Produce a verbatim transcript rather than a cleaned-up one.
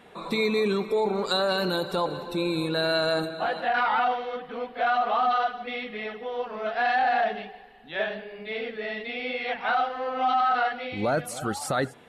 رتل القرآن ترتيلا ودعوتك ربي بقرآنك جنبني حراني. Let's recite